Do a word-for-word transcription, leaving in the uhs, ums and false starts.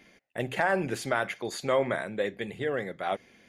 And can this magical snowman they've been hearing about